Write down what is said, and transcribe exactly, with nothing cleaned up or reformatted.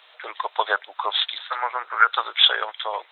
tylko powiat łukowski. Samorząd powiatowy przejął to